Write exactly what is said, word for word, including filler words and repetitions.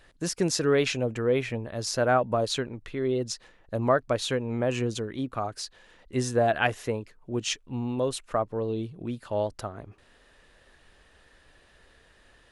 This consideration of duration, as set out by certain periods and marked by certain measures or epochs, is that, I think, which most properly we call time.